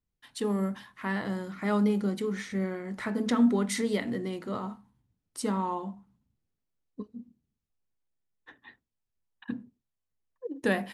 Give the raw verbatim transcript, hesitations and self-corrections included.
就是还嗯还有那个就是他跟张柏芝演的那个叫对